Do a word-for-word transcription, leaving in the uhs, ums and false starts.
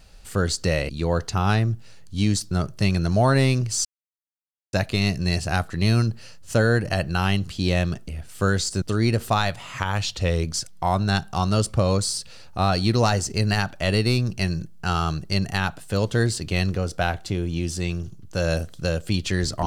First day, your time. Use the thing in the morning. Second in this afternoon. Third at nine p.m. First three to five hashtags on that on those posts. Uh, utilize in-app editing and um, in-app filters. Again, goes back to using the the features on